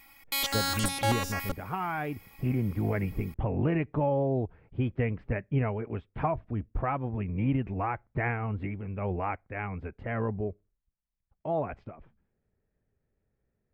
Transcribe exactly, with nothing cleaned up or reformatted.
That he, he has nothing to hide. He didn't do anything political. He thinks that, you know, it was tough. We probably needed lockdowns, even though lockdowns are terrible. All that stuff.